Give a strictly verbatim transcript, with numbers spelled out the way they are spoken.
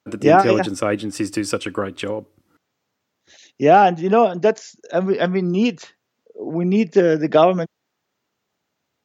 that the yeah, intelligence yeah. agencies do such a great job. Yeah, and you know, and that's and we and we need we need the, the government